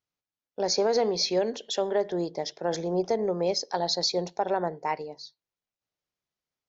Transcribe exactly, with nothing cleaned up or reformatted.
Les seves emissions són gratuïtes però es limiten només a les sessions parlamentàries.